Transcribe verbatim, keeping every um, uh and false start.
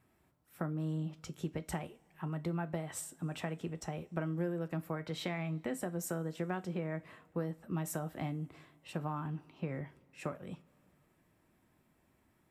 for me to keep it tight. I'm going to do my best. I'm going to try to keep it tight. But I'm really looking forward to sharing this episode that you're about to hear with myself and Siobhan here shortly.